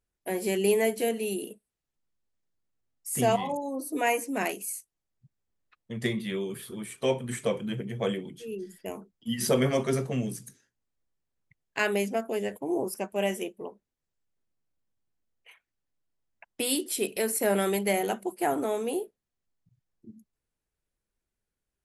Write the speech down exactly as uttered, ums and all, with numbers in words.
Angelina Jolie. Só Entendi. os mais mais. Entendi. Os, os top dos top do- de Hollywood. Isso. E isso é a mesma coisa com música. A mesma coisa com música, por exemplo. Pitty, eu sei o nome dela porque é o nome